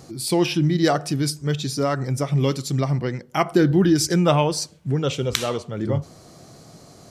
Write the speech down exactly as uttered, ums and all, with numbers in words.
Social-Media-Aktivist, möchte ich sagen, in Sachen Leute zum Lachen bringen. Abdel Budi ist in the house. Wunderschön, dass du da bist, mein Lieber.